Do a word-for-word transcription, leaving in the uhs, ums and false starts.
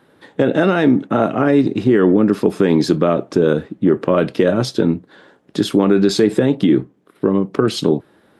And and I'm uh, I hear wonderful things about uh, your podcast, and just wanted to say thank you from a personal